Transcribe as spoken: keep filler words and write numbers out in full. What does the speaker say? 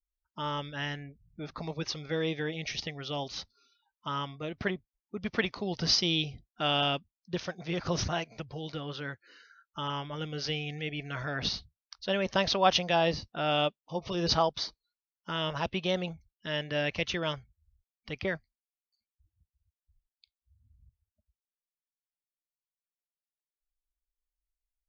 um, and we've come up with some very, very interesting results. Um, but it pretty would be pretty cool to see uh, different vehicles like the bulldozer, um, a limousine, maybe even a hearse. So anyway, thanks for watching, guys. Uh, hopefully this helps. Um, happy gaming, and uh, catch you around. Take care.